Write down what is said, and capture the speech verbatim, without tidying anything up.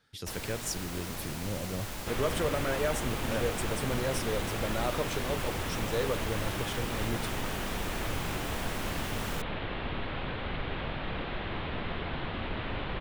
nicht das Verkehrteste gewesen für ihn, ne? Aber ja, du hast schon mal nach meiner ersten ja. Reaktion, das war meine erste Reaktion. Danach habe ich schon auch, auch schon selber drüber nachgedacht mit.